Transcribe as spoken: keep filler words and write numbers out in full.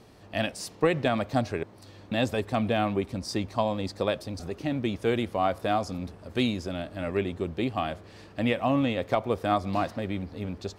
And it's spread down the country. And as they've come down, we can see colonies collapsing. So there can be thirty-five thousand bees in a, in a really good beehive, and yet only a couple of thousand mites, maybe even, even just